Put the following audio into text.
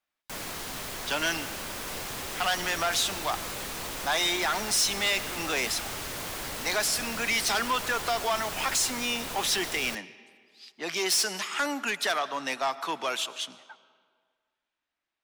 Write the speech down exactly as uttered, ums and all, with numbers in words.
저는 하나님의 말씀과 나의 양심에 근거해서 내가 쓴 글이 잘못되었다고 하는 확신이 없을 때에는 여기에 쓴 한 글자라도 내가 거부할 수 없습니다.